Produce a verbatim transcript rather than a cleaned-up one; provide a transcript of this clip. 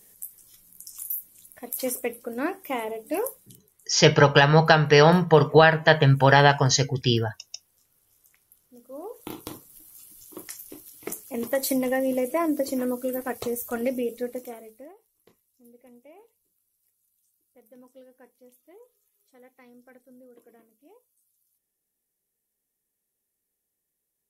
Cut చేసి పెట్టుకున్న carrot. Se proclamó campeón por cuarta temporada consecutiva. మీకు ఎంత చిన్నగా వీలైతే అంత చిన్న ముక్కలుగా కట్ చేసుకోండి బీట్రూట్ క్యారెట్. ఎందుకంటే పెద్ద ముక్కలుగా కట్ చేస్తే చాలా టైం పడుతుంది ఉడకడానికి.